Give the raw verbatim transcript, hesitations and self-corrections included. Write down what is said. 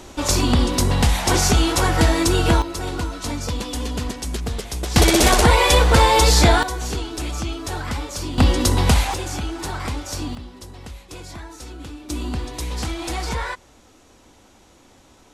我喜欢和你用眉目传情，只要挥挥手，情越情动爱情，越情动爱情，越长情比你，只要这。